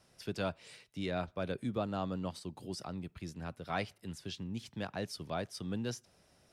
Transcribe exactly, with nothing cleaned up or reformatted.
Twitter, die er bei der Übernahme noch so groß angepriesen hat, reicht inzwischen nicht mehr allzu weit. Zumindest